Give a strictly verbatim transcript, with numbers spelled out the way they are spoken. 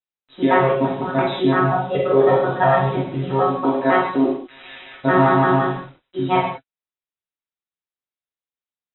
Silakan posluchači nám moc děkuji za poslání epizody podcastu. A je